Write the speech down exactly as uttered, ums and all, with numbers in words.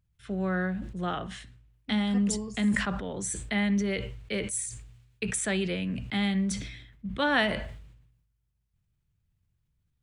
for love and couples. and couples. And it it's exciting. And, but